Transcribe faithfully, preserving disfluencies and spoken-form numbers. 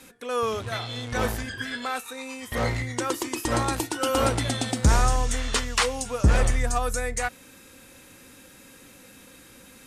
Club, yeah. You know she be my scene, so you know she starstruck. Yeah. I don't mean to be rude, but ugly hoes ain't got